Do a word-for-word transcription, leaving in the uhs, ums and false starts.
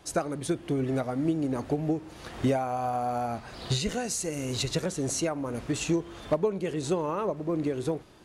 star na biso to lingaka mingi na kombo ya Jires Jires Nsiama na pesio ba bonne guérison hein ba bonne guérison